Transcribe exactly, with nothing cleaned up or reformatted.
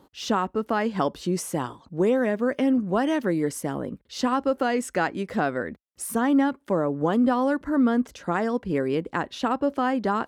Shopify helps you sell. Wherever and whatever you're selling, Shopify's got you covered. Sign up for a one dollar per month trial period at shopify dot